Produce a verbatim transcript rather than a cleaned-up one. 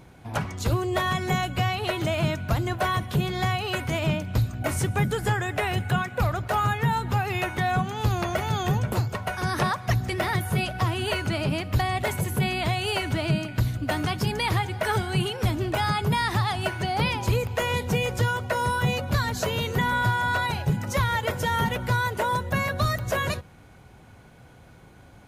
चूना लगैले बनवा खिलाई दे उस पे तू जड़ दे का तोड़का लगाई दे। आहा पटना से आई बे पेरिस से आई बे गंगा जी में हर कोई नंगा नहाई बे। जीते जी जो कोई काशी नाय चार चार कांधों पे वो चढ़।